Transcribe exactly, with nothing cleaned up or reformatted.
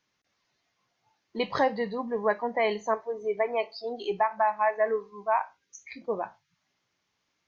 L'épreuve de double voit quant à elle s'imposer Vania King et Barbora Zavlova-Škríková.